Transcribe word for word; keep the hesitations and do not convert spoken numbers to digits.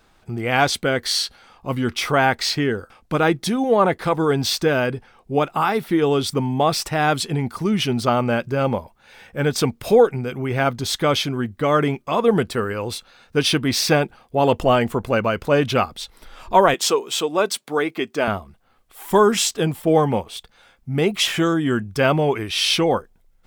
and the aspects of your tracks here. But I do want to cover instead what I feel is the must-haves and inclusions on that demo. And it's important that we have discussion regarding other materials that should be sent while applying for play-by-play jobs. All right, so, so let's break it down. First and foremost, make sure your demo is short.